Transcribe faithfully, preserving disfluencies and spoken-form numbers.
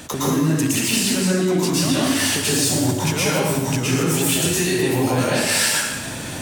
Connaître des crises de vos amis au quotidien, quels sont vos coups de cœur, vos coups de gueule, vos fiertés et vos regrets.